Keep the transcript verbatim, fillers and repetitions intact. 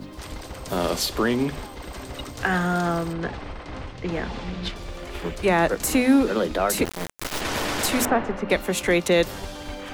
Uh, a spring. Um, yeah. Yeah, two. Really dark. Two, two started to get frustrated.